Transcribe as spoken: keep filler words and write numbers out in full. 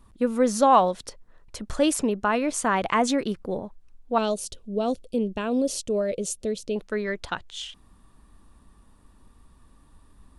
You've resolved to place me by your side as your equal, whilst wealth in boundless store is thirsting for your touch.